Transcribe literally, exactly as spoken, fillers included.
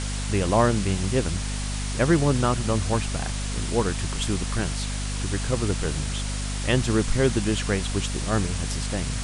The alarm being given, everyone mounted on horseback in order to pursue the prince, to recover the prisoners, and to repair the disgrace which the army had sustained.